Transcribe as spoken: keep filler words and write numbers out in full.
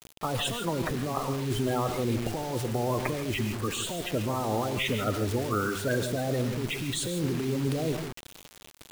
I certainly could not reason out any plausible occasion for such a violation of his orders as that in which he seemed to be engaged.